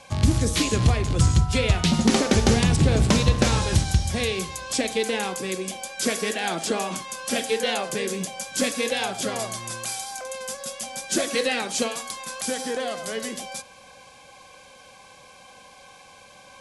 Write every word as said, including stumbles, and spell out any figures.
You can see the vipers, yeah. We cut the grass cause we the diamonds. Hey, check it out, baby. Check it out, y'all. Check it out, baby. Check it out, y'all. Check it out, y'all. Check it out, baby.